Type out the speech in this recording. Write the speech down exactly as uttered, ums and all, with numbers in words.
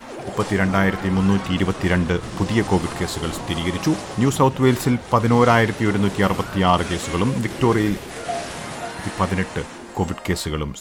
മുപ്പത്തിരണ്ടായിരത്തി മുന്നൂറ്റി ഇരുപത്തിരണ്ട് പുതിയ കോവിഡ് കേസുകൾ സ്ഥിരീകരിച്ചു. ന്യൂ സൗത്ത് വെയിൽസിൽ പതിനോരായിരത്തി ഒരുന്നൂറ്റി അറുപത്തിയാറ് കേസുകളും വിക്ടോറിയയിൽ പതിനെട്ട് കോവിഡ് കേസുകളും